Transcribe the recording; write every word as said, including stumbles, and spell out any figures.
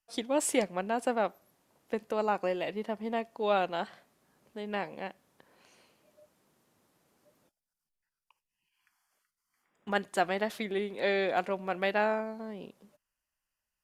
คิดว่าเสียงมันน่าจะแบบเป็นตัวหลักเลยแหละที่ทำให้น่ากลัวนะในหนังอะมันจะไม่ได้ feeling เอออารมณ์มันไม่ได้